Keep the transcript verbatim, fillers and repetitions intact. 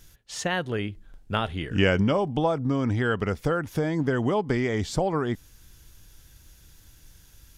Sadly, not here. Yeah, no blood moon here, but a third thing, there will be a solar eclipse.